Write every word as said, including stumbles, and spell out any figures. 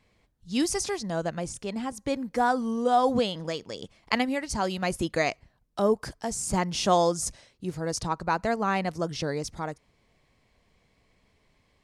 You sisters know that my skin has been glowing lately, and I'm here to tell you my secret. Oak Essentials. You've heard us talk about their line of luxurious products.